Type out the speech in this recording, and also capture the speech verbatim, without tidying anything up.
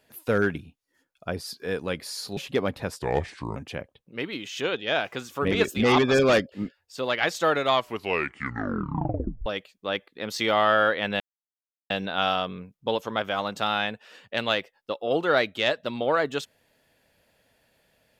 thirty. I it, like should get my testosterone checked. Maybe you should, yeah. Because for maybe, me, it's the maybe opposite. They're like so. Like I started off with like you know, like like M C R, and then and um, Bullet for My Valentine, and like the older I get, the more I just